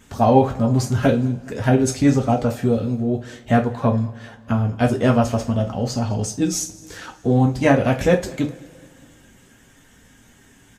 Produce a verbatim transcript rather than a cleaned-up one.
braucht. Man muss ein, halb, ein halbes Käserad dafür irgendwo herbekommen. Ähm, also eher was, was man dann außer Haus isst. Und ja, Raclette gibt